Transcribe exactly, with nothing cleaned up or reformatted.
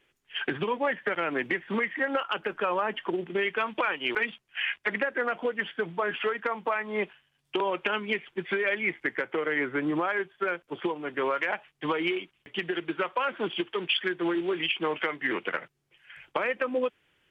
С другой стороны, бессмысленно атаковать крупные компании. То есть, когда ты находишься в большой компании, то там есть специалисты, которые занимаются, условно говоря, твоей кибербезопасностью, в том числе твоего личного компьютера. Поэтому вот